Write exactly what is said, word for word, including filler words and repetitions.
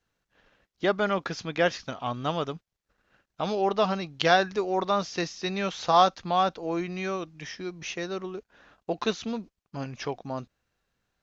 Ya ben o kısmı gerçekten anlamadım. Ama orada hani geldi oradan sesleniyor, saat maat oynuyor, düşüyor, bir şeyler oluyor. O kısmı hani çok mantıklı.